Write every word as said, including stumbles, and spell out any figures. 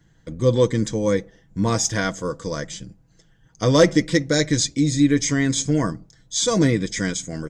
A good-looking toy, must-have for a collection. I like that Kickback is easy to transform. So many of the Transformer